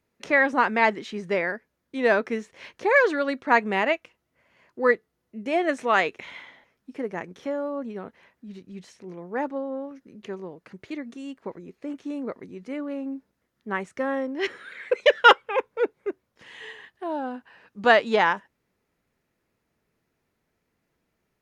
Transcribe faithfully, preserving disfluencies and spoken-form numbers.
Kara's not mad that she's there, you know, because Kara's really pragmatic, where Den is like, you could have gotten killed, you know, you, you're just a little rebel, you're a little computer geek, what were you thinking, what were you doing, nice gun. uh, but yeah.